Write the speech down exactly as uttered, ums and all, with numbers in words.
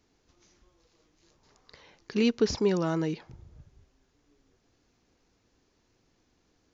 клипы с миланой